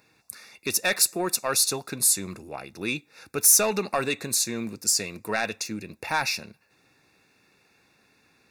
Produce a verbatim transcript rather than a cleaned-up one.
Its exports are still consumed widely, but seldom are they consumed with the same gratitude and passion.